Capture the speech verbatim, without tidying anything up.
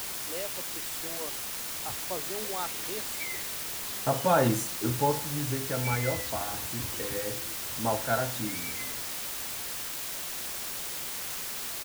leva a pessoa a fazer um ato desse? Rapaz, eu posso dizer que a maior parte é mau caratismo.